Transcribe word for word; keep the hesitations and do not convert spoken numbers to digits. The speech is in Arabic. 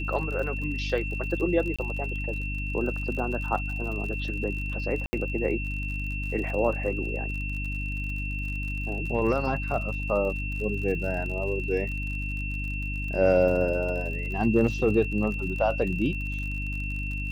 امر انا اكون مش شايفه، فانت تقول لي يا ابني طب ما تعمل كذا، اقول لك تصدق عندك حق انا ما جاتش في بالي، فساعتها يبقى كده ايه الحوار حلو يعني. فاهم؟ والله معاك حق في حوار زي ده. يعني انا برضه ايه آه يعني عندي نفس وجهة النظر بتاعتك دي،